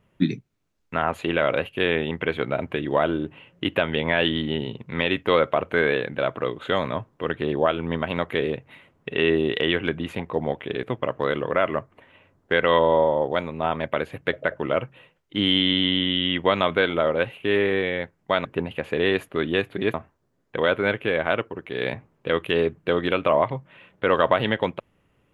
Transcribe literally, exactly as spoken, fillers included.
Nada, sí, la verdad es que impresionante, igual, y también hay mérito de parte de, de la producción, ¿no? Porque igual me imagino que eh, ellos les dicen como que esto para poder lograrlo. Pero bueno, nada, me parece espectacular. Y bueno, Abdel, la verdad es que, bueno, tienes que hacer esto y esto y esto. Te voy a tener que dejar porque tengo que, tengo que ir al trabajo, pero capaz y me contás